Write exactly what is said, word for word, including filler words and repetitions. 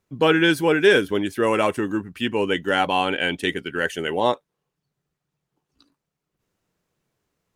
but it is what it is. When you throw it out to a group of people, they grab on and take it the direction they want.